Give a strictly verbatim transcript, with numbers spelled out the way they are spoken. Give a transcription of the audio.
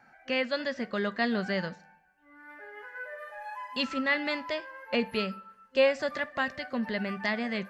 que es donde se colocan los dedos. Y finalmente, el pie, que es otra parte complementaria del